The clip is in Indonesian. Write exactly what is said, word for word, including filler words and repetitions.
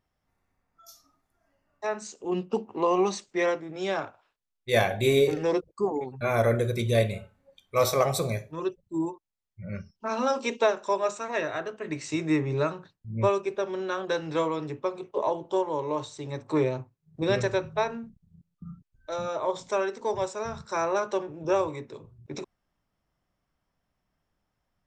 Chance untuk lolos Piala Dunia. Ya, di Menurutku, ah, ronde ketiga ini. Lolos langsung ya. menurutku Hmm. kalau kita, kalau nggak salah ya, ada prediksi dia bilang Hmm. kalau kita menang dan draw lawan Jepang itu auto lolos, ingatku ya. Dengan Hmm. catatan eh, Australia itu kalau nggak salah kalah atau draw gitu. Itu